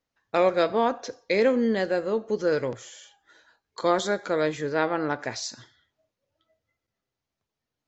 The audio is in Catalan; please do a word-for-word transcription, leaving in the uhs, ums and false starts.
El gavot era un nedador poderós, cosa que l'ajudava en la caça.